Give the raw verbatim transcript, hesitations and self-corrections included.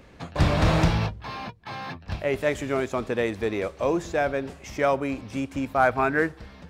Hey, thanks for joining us on today's video. oh seven Shelby G T five hundred.